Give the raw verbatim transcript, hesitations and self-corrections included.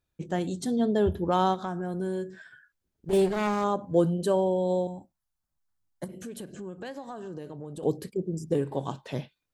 일단 이천 년대로 돌아가면은 내가 먼저 애플 제품을 뺏어가지고 내가 먼저 어떻게든지 낼 것 같아.